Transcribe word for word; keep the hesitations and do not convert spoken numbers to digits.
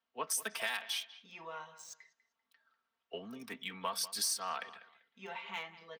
What's the catch? You ask. Only that you must decide. Your handler